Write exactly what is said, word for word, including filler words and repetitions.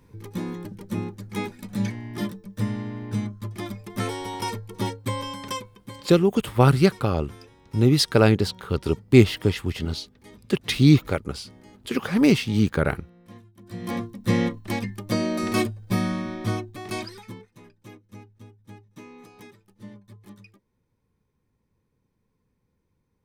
ژےٚ لوگُتھ واریاہ کال نٔوس کلاینٹس خٲطرٕ پیشکش وچھنس تہٕ ٹھیک کرنس۔ ژٕ چھکھ ہمیشہ یی کران۔